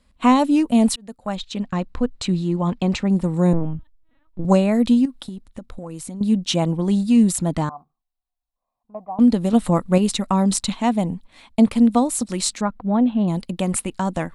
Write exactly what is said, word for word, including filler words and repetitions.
Have you answered the question I put to you on entering the room? Where do you keep the poison you generally use, madame? Madame de Villefort raised her arms to heaven and convulsively struck one hand against the other.